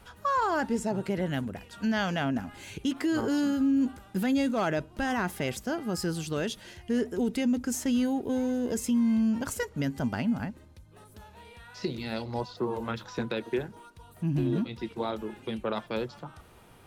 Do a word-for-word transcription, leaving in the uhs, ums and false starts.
Ah, pensava que era namorados. Não, não, não. E que um, vem agora para a festa, vocês os dois, uh, o tema que saiu uh, assim recentemente também, não é? Sim, é o nosso mais recente E P, uhum. intitulado Vem para a Festa.